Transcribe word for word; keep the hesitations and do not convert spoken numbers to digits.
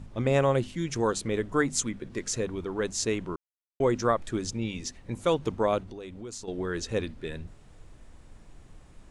A man on a huge horse made a great sweep at Dick's head with a red saber. The boy dropped to his knees and felt the broad blade whistle where his head had been.